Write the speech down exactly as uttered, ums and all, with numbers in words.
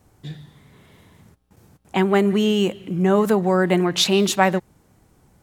And when we know the word and we're changed by the